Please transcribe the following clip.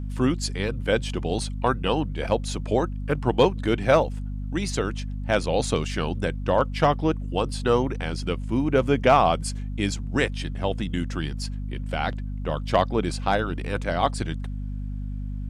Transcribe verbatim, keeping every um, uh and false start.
Fruits and vegetables are known to help support and promote good health. Research has also shown that dark chocolate, once known as the food of the gods, is rich in healthy nutrients. In fact, dark chocolate is higher in antioxidant